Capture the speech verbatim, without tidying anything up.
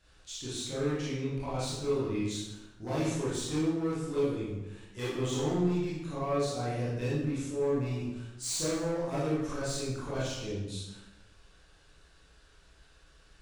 discouraging possibilities, life were still worth living, it was only because I had then before me several other pressing questions